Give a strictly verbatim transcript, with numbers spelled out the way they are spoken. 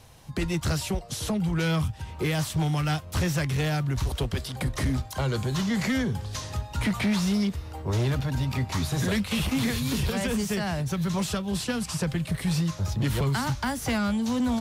pénétration sans douleur et à ce moment-là très agréable pour ton petit cucu. Ah, le petit cucu. Cucuzi. Oui, le petit cucu, c'est ça. Le cucu. Ouais, c'est ça. Ça me fait pencher à mon chien parce qu'il s'appelle Cucuzi. Ah, des fois aussi. Ah, ah c'est un nouveau nom.